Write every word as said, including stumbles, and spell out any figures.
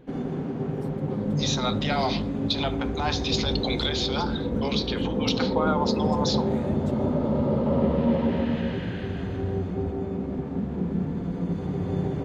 И се надявам, че на петнайсети след Конгреса българския футбол ще хвая в нова насока.